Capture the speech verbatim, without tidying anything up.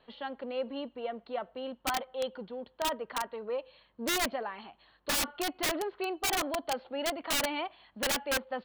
शंक ने भी पीएम की अपील पर एकजुटता दिखाते हुए दिए जलाए हैं। तो आपके टेलीविजन स्क्रीन पर हम वो तस्वीरें दिखा रहे हैं, जरा तेज